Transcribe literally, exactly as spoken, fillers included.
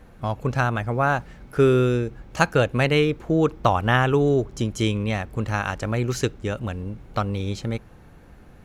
อ๋อคุณทาหมายความว่าคือถ้าเกิดไม่ได้พูดต่อหน้าลูกจริงๆเนี่ยคุณทาอาจจะไม่รู้สึกเยอะเหมือนตอนนี้ใช่ไหม